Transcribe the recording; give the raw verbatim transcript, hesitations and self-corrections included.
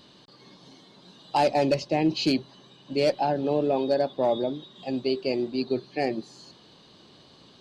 I understand sheep. They are no longer a problem, and they can be good friends.